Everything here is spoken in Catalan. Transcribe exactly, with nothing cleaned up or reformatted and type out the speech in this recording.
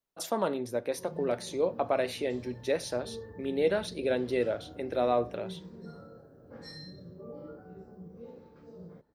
Els retrats femenins d'aquesta col·lecció apareixien jutgesses, mineres i grangeres, entre d'altres.